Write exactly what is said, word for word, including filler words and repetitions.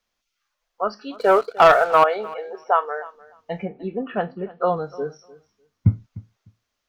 Mosquitoes are annoying in the summer and can even transmit illnesses.